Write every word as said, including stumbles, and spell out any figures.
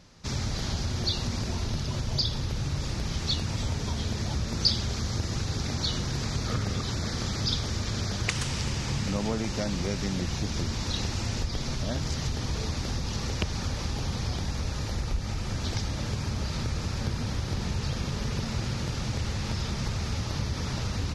Nobody can get in this city. Eh?